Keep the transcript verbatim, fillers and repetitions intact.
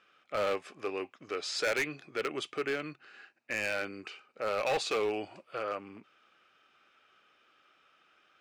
of the lo- the setting that it was put in, and uh, also um,